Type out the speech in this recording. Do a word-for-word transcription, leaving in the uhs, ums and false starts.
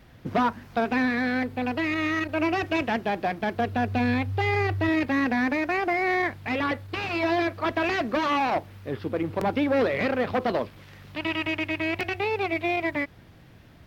Va. El aquí, el Cotolengo. El superinformativo de R J dos.